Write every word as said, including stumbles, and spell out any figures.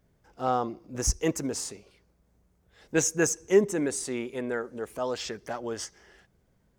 um, this intimacy. This, this intimacy in their, their fellowship that was